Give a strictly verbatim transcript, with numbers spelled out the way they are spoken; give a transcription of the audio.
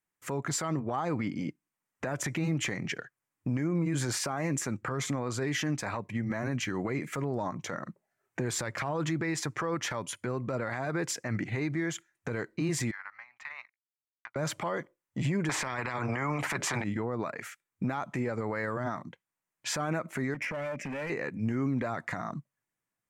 Focus on why we eat. That's a game changer. Noom uses science and personalization to help you manage your weight for the long term. Their psychology-based approach helps build better habits and behaviors that are easier to maintain. The best part? You decide how Noom fits into your life, not the other way around. Sign up for your trial today at Noom dot com.